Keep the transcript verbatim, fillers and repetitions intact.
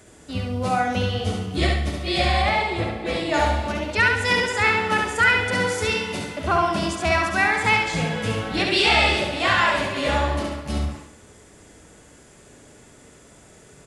You or me. Yippee-yay, yippee-yo. When he jumps in the sand, what a sight to see. The pony's tail's where his head should be. Yippee-yay, yippee-yi, yippee-yo.